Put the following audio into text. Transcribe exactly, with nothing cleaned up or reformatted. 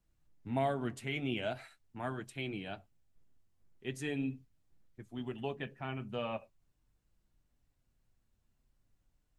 Mauritania. Mauritania. It's in, if we would look at kind of the